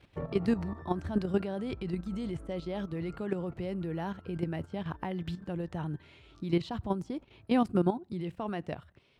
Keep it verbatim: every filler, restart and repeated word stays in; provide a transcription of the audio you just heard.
est debout, en train de regarder et de guider les stagiaires de l'école européenne de l'art et des matières à Albi, dans le Tarn. Il est charpentier et en ce moment, il est formateur.